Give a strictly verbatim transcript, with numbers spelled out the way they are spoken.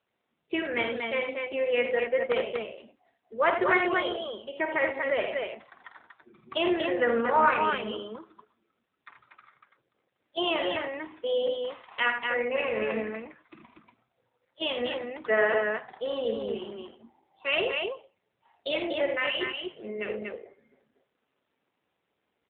to mention periods of the day. What do I mean? Because I said in the morning, in the afternoon, in the evening. Okay? In the night, no, no.